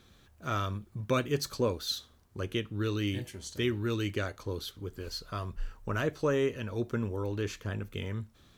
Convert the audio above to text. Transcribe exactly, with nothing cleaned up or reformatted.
Um, but it's close. Like it really, they really got close with this. Um, when I play an open worldish kind of game,